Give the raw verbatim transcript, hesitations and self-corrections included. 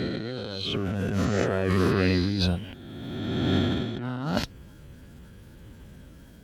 for any reason.